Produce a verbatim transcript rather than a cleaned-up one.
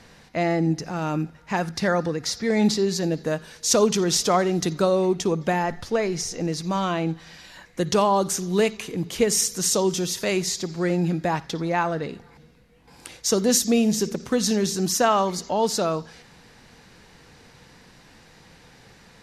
and um, have terrible experiences. And if the soldier is starting to go to a bad place in his mind, the dogs lick and kiss the soldier's face to bring him back to reality. So this means that the prisoners themselves also